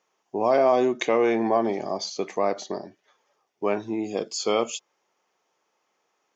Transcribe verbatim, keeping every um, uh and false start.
"Why are you carrying money?" asked the tribesman, when he had searched